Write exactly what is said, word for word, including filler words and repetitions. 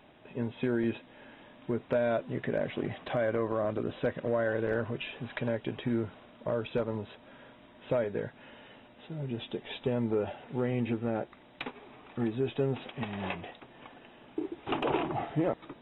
in series with that, you could actually tie it over onto the second wire there, which is connected to R seven's side there. So just extend the range of that resistance and yeah.